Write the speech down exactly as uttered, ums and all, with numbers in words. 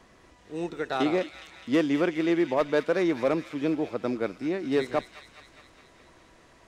ऊंट कटारा, ठीक है। ये लीवर के लिए भी बहुत बेहतर है, ये वर्म सूजन को खत्म करती है। ये इसका